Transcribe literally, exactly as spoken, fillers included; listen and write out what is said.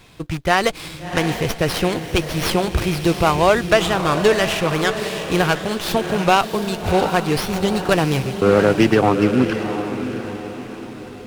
Hôpital, manifestation, pétition, prise de parole, Benjamin ne lâche rien. Il raconte son combat au micro Radio six de Nicolas Méry. Euh, elle avait des rendez-vous